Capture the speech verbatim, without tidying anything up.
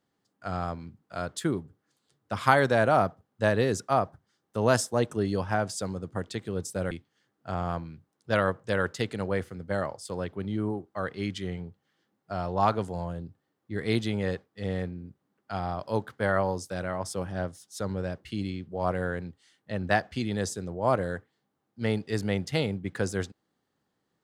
um, uh, tube. The higher that up, that is up, the less likely you'll have some of the particulates that are um, that are that are taken away from the barrel. So like when you are aging uh, Lagavulin, you're aging it in uh, oak barrels that are also have some of that peaty water, and and that peatiness in the water main is maintained because there's